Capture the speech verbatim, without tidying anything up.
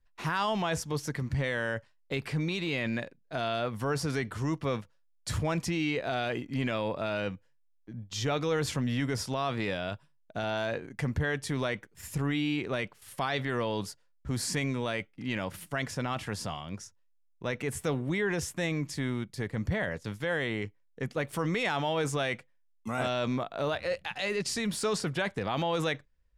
how am I supposed to compare a comedian uh, versus a group of twenty, uh, you know, uh, jugglers from Yugoslavia uh, compared to like three, like five-year-olds who sing like, you know, Frank Sinatra songs? Like, it's the weirdest thing to to compare. It's a very, it's like, for me, I'm always like, right. um, like it, it seems so subjective. I'm always like,